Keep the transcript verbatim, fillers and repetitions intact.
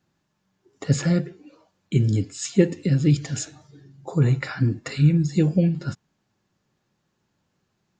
Deshalb injiziert er sich das Coelacanthen-Serum, das